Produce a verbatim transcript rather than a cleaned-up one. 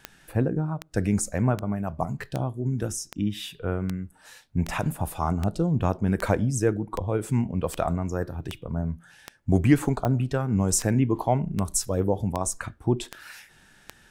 Fälle gehabt. Da ging es einmal bei meiner Bank darum, dass ich ähm, ein T A N-Verfahren hatte und da hat mir eine K I sehr gut geholfen und auf der anderen Seite hatte ich bei meinem Mobilfunkanbieter ein neues Handy bekommen. Nach zwei Wochen war es kaputt.